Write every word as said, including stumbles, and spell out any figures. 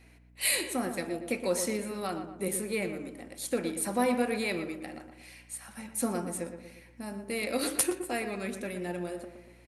そうなんですよ。もう結構シーズンワンデスゲームみたいな、一人サバイバルゲームみたいな。サバイバそうなんですよ。なんで、本当最後の一人になるまで